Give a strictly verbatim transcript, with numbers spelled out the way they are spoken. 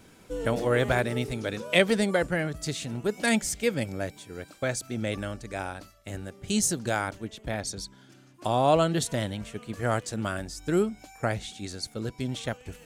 Don't worry about anything, but in everything by prayer and petition, with thanksgiving, let your requests be made known to God. And the peace of God, which passes all understanding, shall keep your hearts and minds through Christ Jesus. Philippians chapter